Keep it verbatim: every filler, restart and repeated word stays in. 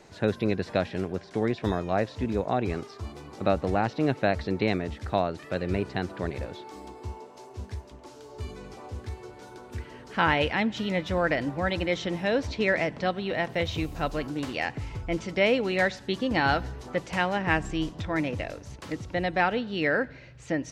is hosting a discussion with stories from our live studio audience about the lasting effects and damage caused by the May tenth tornadoes. Hi, I'm Gina Jordan, Morning Edition host here at W F S U Public Media, and today we are speaking of the Tallahassee tornadoes. It's been about a year since